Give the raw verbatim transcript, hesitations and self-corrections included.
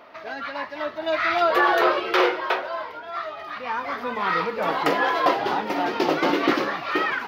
चलो चलो चलो चलो चलो ये आगे से मारो मत जाओ